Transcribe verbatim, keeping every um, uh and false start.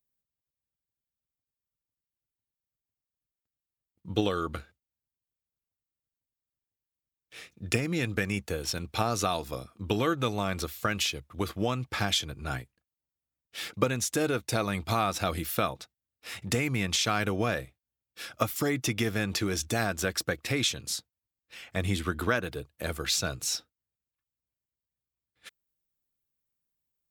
Blurb. Damian Benitez and Paz Alva blurred the lines of friendship with one passionate night. But instead of telling Paz how he felt, Damian shied away, afraid to give in to his dad's expectations, and he's regretted it ever since.